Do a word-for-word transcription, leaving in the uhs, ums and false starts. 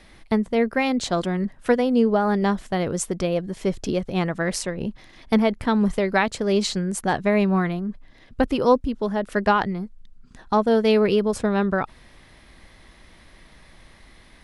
and their grandchildren, for they knew well enough that it was the day of the fiftieth anniversary, and had come with their gratulations that very morning. But the old people had forgotten it, although they were able to remember